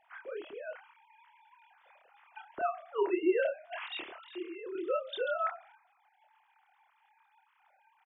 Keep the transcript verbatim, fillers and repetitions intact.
for the uh, all the uh, as you can see here we've got uh,